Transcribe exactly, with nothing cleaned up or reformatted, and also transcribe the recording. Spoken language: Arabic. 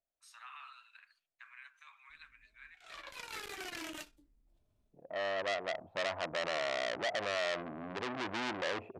الصراحة التمرينات بتبقى مملة بالنسبة لي بتبقى. آه لا لا بصراحة ده أنا، لا أنا رجلي دي العشق